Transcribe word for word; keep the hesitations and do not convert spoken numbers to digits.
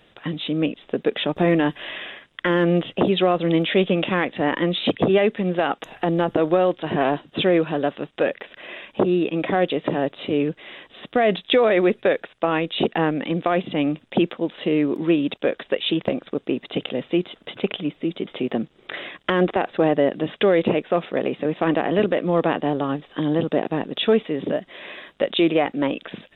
and she meets the bookshop owner. And he's rather an intriguing character, and she, he opens up another world to her through her love of books. He encourages her to spread joy with books by um, inviting people to read books that she thinks would be particular suit, particularly suited to them. And that's where the, the story takes off, really. So we find out a little bit more about their lives and a little bit about the choices that, that Juliet makes